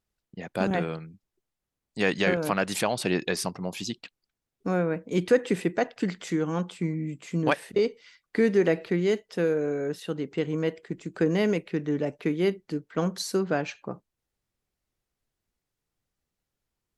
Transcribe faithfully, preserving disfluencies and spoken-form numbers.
Il n'y a pas ouais. de... Il y a, il y a, ouais, enfin, ouais. La différence, elle est, elle est simplement physique. Ouais, ouais. Et toi, tu ne fais pas de culture, hein. tu, tu ne ouais. fais que de la cueillette euh, sur des périmètres que tu connais, mais que de la cueillette de plantes sauvages, quoi.